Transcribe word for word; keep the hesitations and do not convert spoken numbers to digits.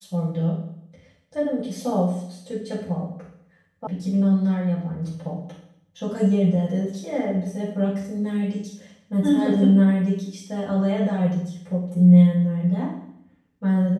sordu. Dedim ki soft, Türkçe pop, iki bin onlar yabancı pop. Şoka girdi. Dedi ki biz hep rock dinlerdik, metal dinlerdik, işte alay ederdik pop dinleyenlerle. Ben dedim